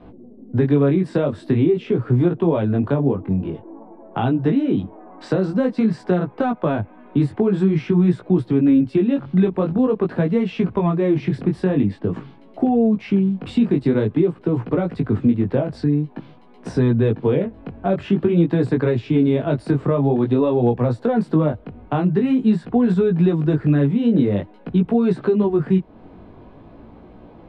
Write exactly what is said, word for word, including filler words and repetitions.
договориться о встречах в виртуальном коворкинге. Андрей – создатель стартапа, использующего искусственный интеллект для подбора подходящих помогающих специалистов – коучей, психотерапевтов, практиков медитации. цэ дэ пэ – общепринятое сокращение от цифрового делового пространства, Андрей использует для вдохновения и поиска новых идей.